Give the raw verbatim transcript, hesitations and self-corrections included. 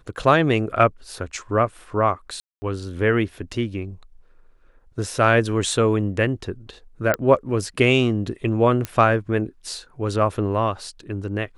The climbing up such rough rocks was very fatiguing. The sides were so indented that what was gained in one five minutes was often lost in the next.